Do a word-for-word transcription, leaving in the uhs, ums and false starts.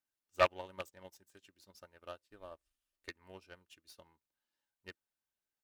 zavolali ma z nemocnice, či by som sa nevrátil a keď môžem, či by som